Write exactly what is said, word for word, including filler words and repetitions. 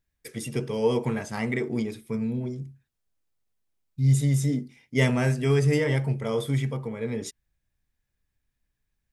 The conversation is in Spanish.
explícito todo con la sangre. Uy, eso fue muy... Y sí, sí. Y además yo ese día había comprado sushi para comer en el